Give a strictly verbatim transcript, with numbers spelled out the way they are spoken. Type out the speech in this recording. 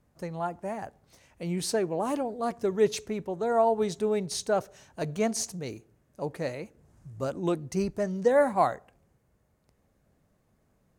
something like that. And you say, well, I don't like the rich people. They're always doing stuff against me. Okay, but look deep in their heart.